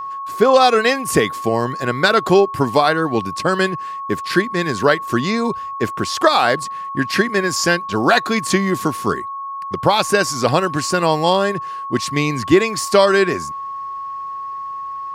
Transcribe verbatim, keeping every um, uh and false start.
Fill out an intake form, and a medical provider will determine if treatment is right for you. If prescribed, your treatment is sent directly to you for free. The process is one hundred percent online, which means getting started is